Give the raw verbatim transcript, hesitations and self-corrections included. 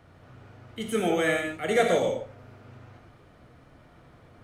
いつも応援ありがとう。